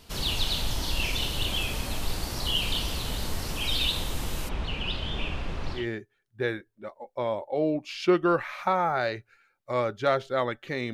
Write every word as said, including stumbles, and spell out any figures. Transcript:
It, that the uh, old Sugar High uh, Josh Allen came